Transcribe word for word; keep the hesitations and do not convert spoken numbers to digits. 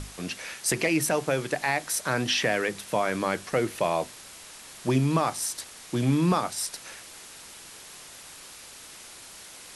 So get yourself over to X and share it via my profile. We must, we must